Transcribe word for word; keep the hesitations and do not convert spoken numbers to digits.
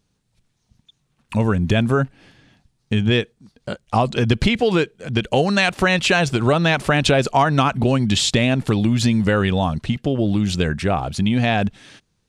over in Denver, that uh, I'll, the people that, that own that franchise, that run that franchise, are not going to stand for losing very long. People will lose their jobs. And you had